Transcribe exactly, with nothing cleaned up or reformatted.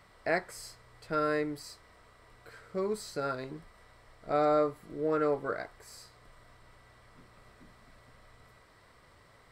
x times cosine of one over x.